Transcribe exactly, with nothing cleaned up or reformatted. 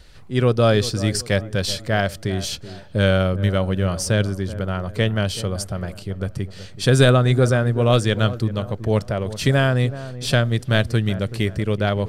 iroda és az iksz kettes Kft. Is, mivel hogy olyan szerződésben állnak egymással, aztán meghirdetik. És ezzel ellen igazániból azért nem tudnak a portálok csinálni semmit, mert hogy mind a két irodával